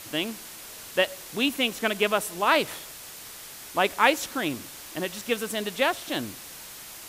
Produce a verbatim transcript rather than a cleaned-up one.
thing that we think is going to give us life, like ice cream, and it just gives us indigestion.